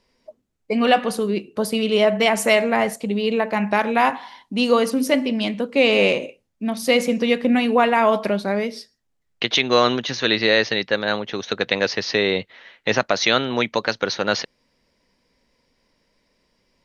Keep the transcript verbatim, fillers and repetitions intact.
tengo la posu- posibilidad de hacerla, escribirla, cantarla, digo, es un sentimiento que, no sé, siento yo que no iguala a otro, ¿sabes? Qué chingón, muchas felicidades, Anita. Me da mucho gusto que tengas ese, esa pasión. Muy pocas personas